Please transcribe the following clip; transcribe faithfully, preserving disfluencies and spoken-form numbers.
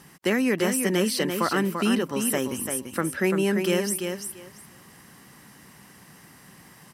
They're your destination for unbeatable savings from premium gifts.